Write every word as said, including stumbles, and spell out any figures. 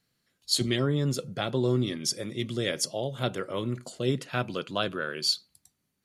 Sumerians, Babylonians, and Eblaites all had their own clay tablet libraries.